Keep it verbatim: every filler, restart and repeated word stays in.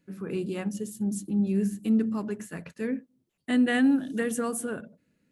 for A D M systems in use in the public sector. And then there's also